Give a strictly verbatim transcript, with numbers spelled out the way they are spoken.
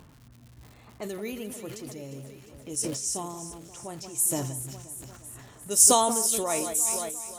And the reading for today is in Psalm twenty-seven. The psalmist writes,